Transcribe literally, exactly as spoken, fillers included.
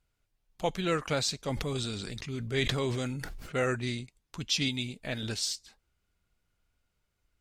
Popular classic composers include Beethoven, Verdi, Puccini and Liszt.